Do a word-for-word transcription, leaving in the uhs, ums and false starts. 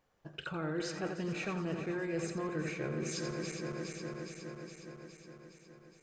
Concept cars have been shown at various motor shows.